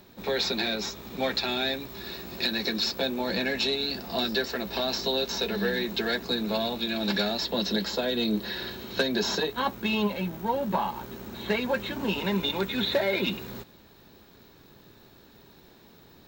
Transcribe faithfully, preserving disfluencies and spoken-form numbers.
A person has more time and they can spend more energy on different apostolates that are very directly involved, you know, in the gospel. It's an exciting thing to see. Stop being a robot. Say what you mean and mean what you say.